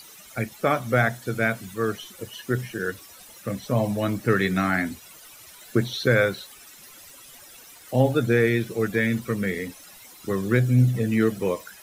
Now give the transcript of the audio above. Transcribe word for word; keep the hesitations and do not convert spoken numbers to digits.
I thought back to that verse of scripture from Psalm one thirty-nine, which says, all the days ordained for me were written in your book